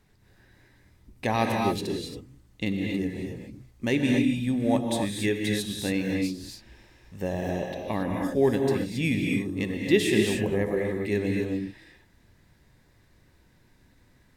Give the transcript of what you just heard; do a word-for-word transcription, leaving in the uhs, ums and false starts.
God's wisdom in your giving. Maybe you want to give to some things that are important to you in addition to whatever you're giving.